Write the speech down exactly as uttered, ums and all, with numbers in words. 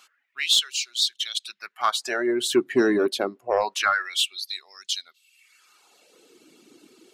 Researchers suggested that posterior superior temporal gyrus was the origin of